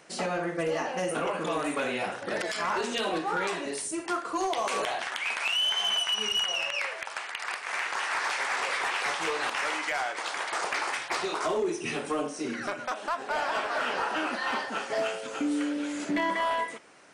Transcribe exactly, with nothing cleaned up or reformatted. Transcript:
Show everybody that. That is I don't want to call anybody out. But this gentleman created this. Super cool. Look at that. That's beautiful. What do you got? You'll always get a front seat.